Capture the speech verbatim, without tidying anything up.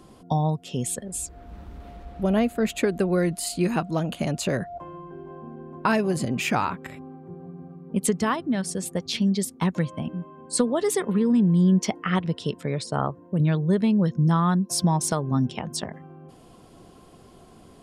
all cases. When I first heard the words, "you have lung cancer," I was in shock. It's a diagnosis that changes everything. So what does it really mean to advocate for yourself when you're living with non-small cell lung cancer?